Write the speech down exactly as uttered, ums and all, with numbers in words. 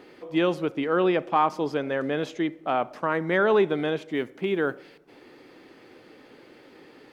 deals with the early apostles and their ministry, uh, primarily the ministry of Peter.